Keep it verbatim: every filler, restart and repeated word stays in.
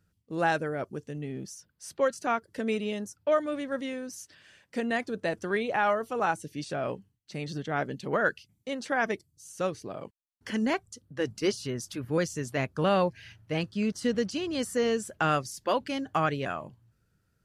lather up with the news, sports talk, comedians, or movie reviews. Connect with that three-hour philosophy show. Change the drive into work in traffic so slow. Connect the dishes to voices that glow. Thank you to the geniuses of spoken audio.